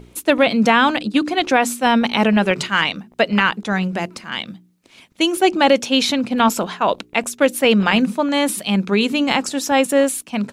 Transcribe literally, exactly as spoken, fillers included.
Once they're written down, you can address them at another time, but not during bedtime. Things like meditation can also help. Experts say mindfulness and breathing exercises can